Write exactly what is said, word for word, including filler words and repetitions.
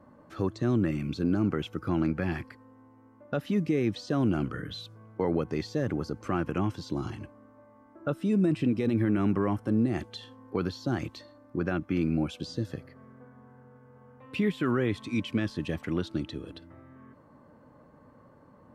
hotel names and numbers for calling back. A few gave cell numbers, or what they said was a private office line. A few mentioned getting her number off the net or the site without being more specific. Pierce erased each message after listening to it.